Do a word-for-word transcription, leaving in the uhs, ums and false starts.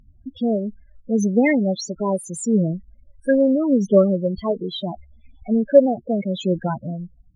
The king was very much surprised to see her, for he knew his door had been tightly shut, and he could not think how she had got in.